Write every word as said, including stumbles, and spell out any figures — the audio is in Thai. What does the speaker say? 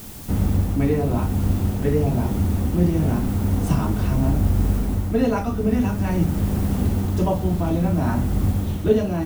ไม่ได้รักไม่ได้รักไม่ได้รักสามครั้งแล้วไม่ได้รักก็คือไม่ได้รักไงจะมาโปรไฟล์เลยนักหนาแล้วยังไง